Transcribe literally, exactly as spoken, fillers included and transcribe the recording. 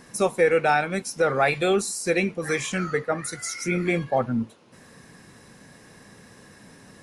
In terms of aerodynamics, the rider's sitting position becomes extremely important.